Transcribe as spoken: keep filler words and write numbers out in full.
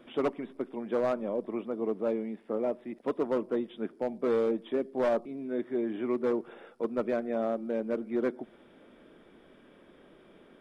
w szerokim spektrum działania, od różnego rodzaju instalacji fotowoltaicznych, pomp ciepła, innych źródeł odnawiania energii, rekuperacji